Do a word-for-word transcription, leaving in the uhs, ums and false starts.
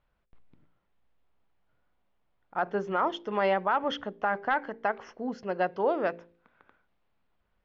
А ты знал, что моя бабушка так как и так вкусно готовят?